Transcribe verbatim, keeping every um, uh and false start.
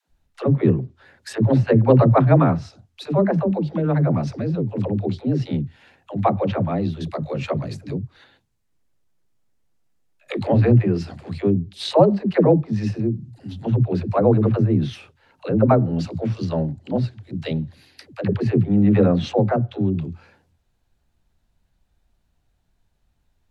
tranquilo. Você consegue botar com argamassa. Você vai gastar um pouquinho mais de argamassa, mas quando eu falo um pouquinho, assim, é um pacote a mais, dois pacotes a mais, entendeu? É, com certeza, porque eu, só de quebrar o piso, você, vamos supor, você paga alguém para fazer isso, além da bagunça, a confusão, nossa, que tem, para depois você vir nivelando, socar tudo.